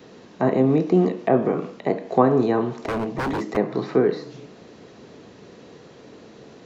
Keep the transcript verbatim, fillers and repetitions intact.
I am meeting Abram at Kwan Yam Theng Buddhist Temple first.